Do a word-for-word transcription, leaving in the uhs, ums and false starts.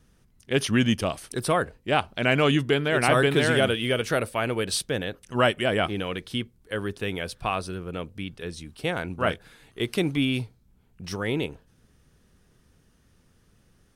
It's really tough. It's hard. Yeah, and I know you've been there, it's and I've been there. You got to you got to try to find a way to spin it. Right. Yeah. Yeah. You know, to keep everything as positive and upbeat as you can. But right. It can be draining.